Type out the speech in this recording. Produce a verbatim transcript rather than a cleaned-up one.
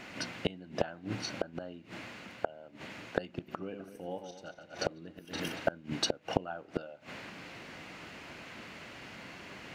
in and downs, and they um, they give greater force to, to lift and to pull out the